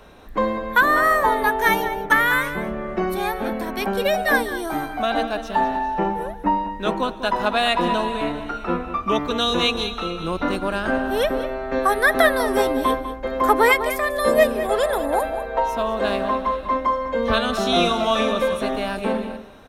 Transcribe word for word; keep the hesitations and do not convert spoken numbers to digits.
あー、お腹いっぱい。全部食べきれないよ。マナカちゃん、残ったかば焼きの上、僕の上に乗ってごらん。え？あなたの上に？かば焼きさんの上に乗るの？そうだよ。楽しい思いをさせてあげる。